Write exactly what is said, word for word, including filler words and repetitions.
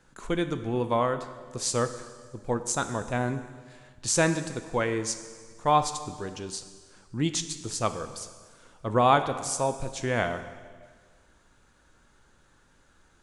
quitted the boulevard, the Cirque, the Porte Saint-Martin, descended to the quays, crossed the bridges, reached the suburbs, arrived at the Salpêtrière,